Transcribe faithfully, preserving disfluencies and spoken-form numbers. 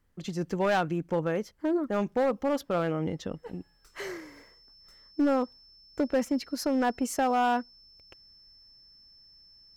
určite tvoja výpoveď. Ano. Ja vám po, porozprávaj nám niečo. No, tú pesničku som napísala